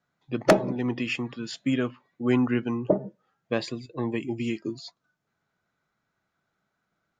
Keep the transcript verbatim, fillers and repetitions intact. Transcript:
The main limitation to the speed of wind-driven vessels and vehicles.